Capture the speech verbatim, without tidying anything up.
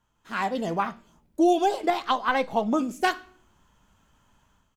หายไปไหนวะกูไม่ได้เอาอะไรของมึงสัก